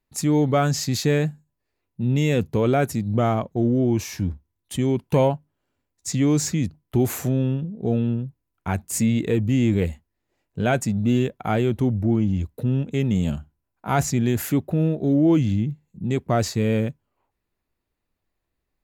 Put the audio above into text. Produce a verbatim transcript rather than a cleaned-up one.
tí ó bá ń ṣiṣẹ́ ní ẹ̀tọ́ láti gba owó oṣù tí ó tọ́ tí ó sì tó fún òun àti ẹbí rẹ̀ láti gbé ayé tó buyì kún ènìyàn. A sì lè fi kún owó yìí nípasẹ̀